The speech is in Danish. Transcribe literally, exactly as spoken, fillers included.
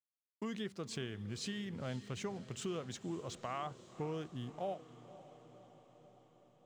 Udgifter til medicin og inflation betyder, at vi skal ud og spare både i år